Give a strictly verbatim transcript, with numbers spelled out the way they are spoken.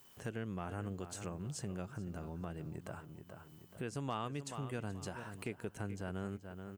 상태를 말하는 것처럼 생각한다고 말입니다. 그래서 마음이 청결한 자, 깨끗한 자는